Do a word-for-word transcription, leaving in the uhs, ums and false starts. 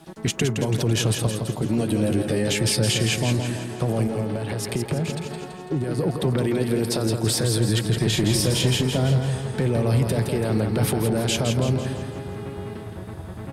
és több banktól is azt hallottuk, hogy nagyon erőteljes visszaesés van tavaly novemberhez képest. Ugye az októberi negyvenöt százalékos szerződéskötési visszaesés után, például a hitelkérelmek befogadásában